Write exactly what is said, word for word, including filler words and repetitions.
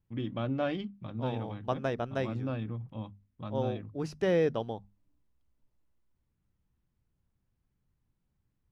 우리 만 나이? 만 나이라고 어, 할 거야? 만나이, 아, 만나이 만 기준. 나이로? 어, 만 어, 나이로. 오십 대 넘어.